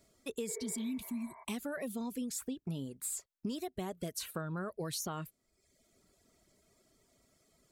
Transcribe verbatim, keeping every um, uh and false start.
is designed for your ever-evolving sleep needs. Need a bed that's firmer or soft?